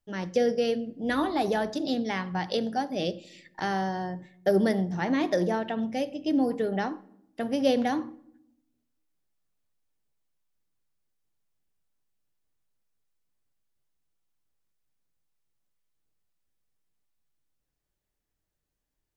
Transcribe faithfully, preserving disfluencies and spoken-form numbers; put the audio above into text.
mà chơi game nó là do chính em làm, và em có thể uh, tự mình thoải mái tự do trong cái cái cái môi trường đó, trong cái game đó.